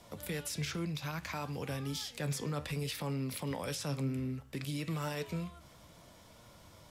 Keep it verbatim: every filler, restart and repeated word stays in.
Ob wir jetzt einen schönen Tag haben oder nicht, ganz unabhängig von, von äußeren Begebenheiten.